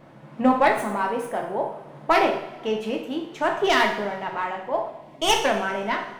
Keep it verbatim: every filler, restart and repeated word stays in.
નો પણ સમાવેશ કરવો પડે કે જેથી છ થી આઠ ધોરણના બાળકો એ પ્રમાણેના